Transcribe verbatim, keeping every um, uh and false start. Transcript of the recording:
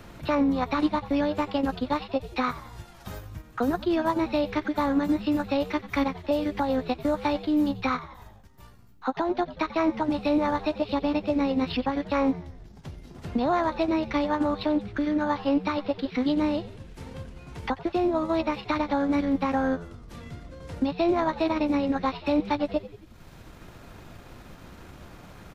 福ちゃんに当たりが強いだけの気がしてきた。この気弱な性格が馬主の性格から来ているという説を最近見た。ほとんど北ちゃんと目線合わせて喋れてないなシュバルちゃん。目を合わせない会話モーション作るのは変態的すぎない？突然大声出したらどうなるんだろう。目線合わせられないのが視線下げて